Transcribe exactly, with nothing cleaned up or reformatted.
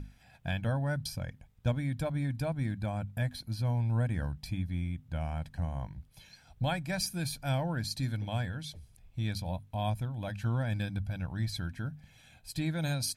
and our website, w w w dot x zone radio t v dot com. My guest this hour is Stephen Myers. He is an author, lecturer, and independent researcher. Stephen has